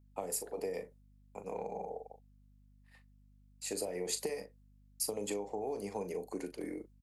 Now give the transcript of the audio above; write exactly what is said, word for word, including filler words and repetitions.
はい、そこで、あの、取材をして、その情報を日本に送るという